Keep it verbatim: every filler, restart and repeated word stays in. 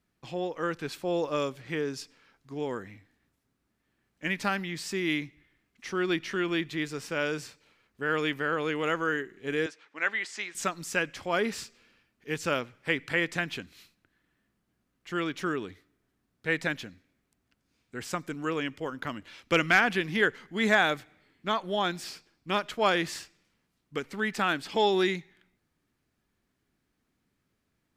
The whole earth is full of his glory. Anytime you see truly, truly, Jesus says, verily, verily, whatever it is, whenever you see something said twice, it's a, hey, pay attention. Truly, truly, pay attention. There's something really important coming. But imagine here, we have not once, not twice, but three times, holy,